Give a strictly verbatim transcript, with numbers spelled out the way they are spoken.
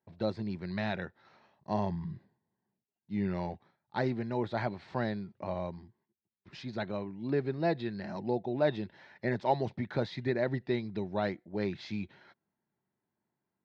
doesn't even matter. Um, you know, I even noticed I have a friend, um, she's like a living legend now, local legend, and it's almost because she did everything the right way. She